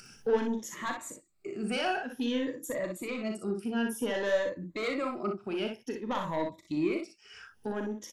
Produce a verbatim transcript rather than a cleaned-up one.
und hat sehr viel zu erzählen, wenn es um finanzielle Bildung und Projekte überhaupt geht. Und